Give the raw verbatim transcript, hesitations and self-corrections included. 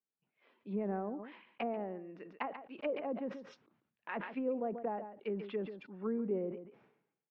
you know? And I, I just, I feel like that is just rooted